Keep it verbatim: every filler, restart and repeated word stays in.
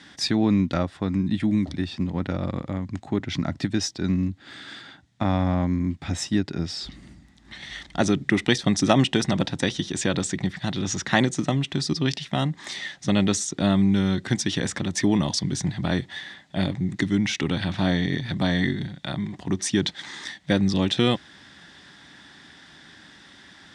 Aktionen da von Jugendlichen oder ähm, kurdischen AktivistInnen ähm, passiert ist. Also du sprichst von Zusammenstößen, aber tatsächlich ist ja das Signifikante, dass es keine Zusammenstöße so richtig waren, sondern dass ähm, eine künstliche Eskalation auch so ein bisschen herbei ähm, gewünscht oder herbei, herbei ähm, produziert werden sollte.